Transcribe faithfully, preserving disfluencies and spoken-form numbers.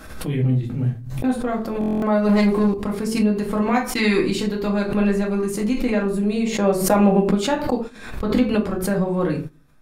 твоїми дітьми? Ну, справа в тому, я маю легеньку професійну деформацію, і ще до того, як в мене з'явилися діти, я розумію, що з самого початку потрібно про це говорити.